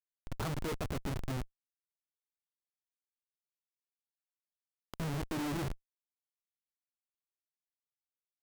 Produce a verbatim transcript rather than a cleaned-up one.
ทำตัวปกติ